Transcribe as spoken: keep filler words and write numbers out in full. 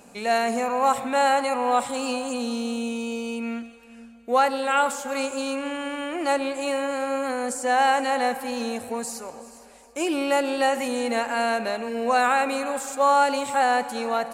الله الرحمن الرحيم والعصر إن الإنسان لفي خسر إلا الذين آمنوا وعملوا الصالحات